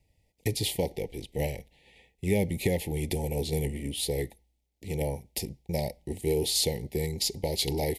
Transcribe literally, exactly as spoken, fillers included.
it just fucked up his brand. You gotta be careful when you're doing those interviews, like, you know, to not reveal certain things about your life